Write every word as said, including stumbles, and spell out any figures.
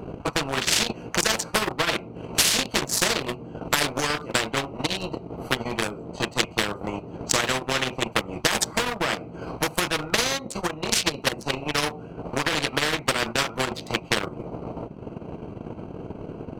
But the word she, because that's her right. She can say, I work and I don't need for you to, to take care of me, so I don't want anything from you. That's her right. But for the man to initiate that, saying, you know, we're going to get married, but I'm not going to take care of you.